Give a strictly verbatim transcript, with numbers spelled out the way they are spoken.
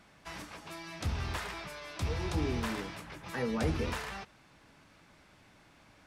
Ooh, I like it.